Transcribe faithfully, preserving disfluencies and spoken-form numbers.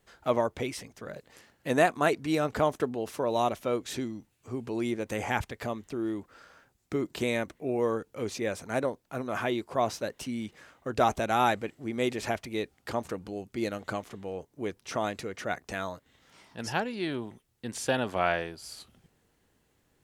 of our pacing threat. And that might be uncomfortable for a lot of folks who, who believe that they have to come through boot camp or O C S. And I don't I don't know how you cross that T or dot that I, but we may just have to get comfortable being uncomfortable with trying to attract talent. And how do you incentivize